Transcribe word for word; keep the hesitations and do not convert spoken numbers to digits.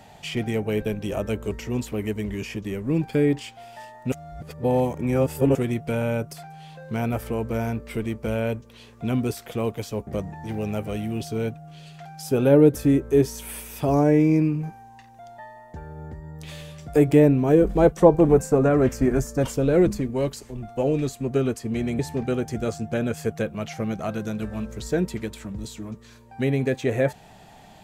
shittier way than the other good runes while giving you a shittier rune page. No, Nearfall pretty bad. Mana Flow Band pretty bad. Nimbus Cloak is okay, but you will never use it. Celerity is fine. Again, my my problem with Celerity is that Celerity works on bonus mobility, meaning this mobility doesn't benefit that much from it other than the one percent you get from this rune. Meaning that you have